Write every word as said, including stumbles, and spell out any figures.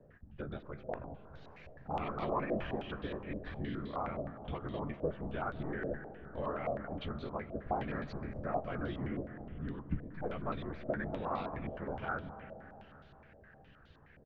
then that's my fault. Uh, I want to also get into um, talking about before from that here, or um, in terms of like finances and stuff. I know you you had money you were spending a lot and you could have had